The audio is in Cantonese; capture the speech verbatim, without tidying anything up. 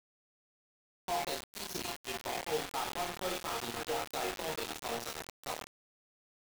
支持粵港澳大灣區發展國際科技創新中心。